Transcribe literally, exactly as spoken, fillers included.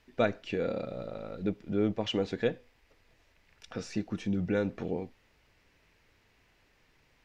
packs euh, de, de parchemins secrets. Ce qui coûte une blinde pour